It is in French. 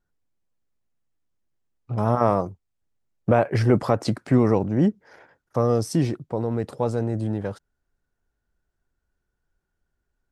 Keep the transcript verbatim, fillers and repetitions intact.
Ah, bah, je le pratique plus aujourd'hui. Enfin, si, j'ai- pendant mes trois années d'université,